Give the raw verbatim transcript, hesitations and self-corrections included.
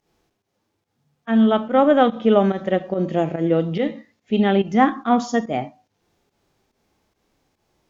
En la prova del quilòmetre contrarellotge finalitzà el setè.